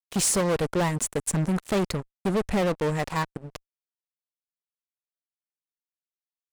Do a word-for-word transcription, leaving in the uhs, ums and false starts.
He saw at a glance that something fatal, irreparable had happened.